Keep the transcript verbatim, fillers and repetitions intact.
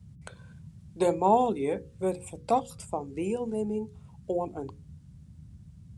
De manlju wurde fertocht fan dielnimming oan in